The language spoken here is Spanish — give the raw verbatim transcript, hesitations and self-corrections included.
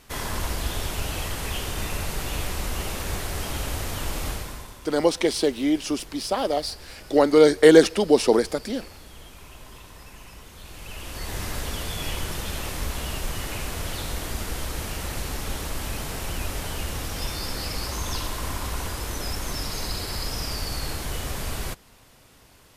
Tenemos que seguir sus pisadas cuando Él estuvo sobre esta tierra.